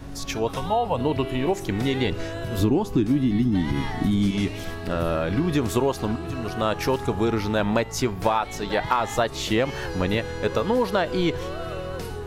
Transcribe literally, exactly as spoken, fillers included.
с чего-то нового, но до тренировки мне лень. Взрослые люди ленивые, и э, людям, взрослым людям нужна четко выраженная мотивация. А зачем мне это нужно? И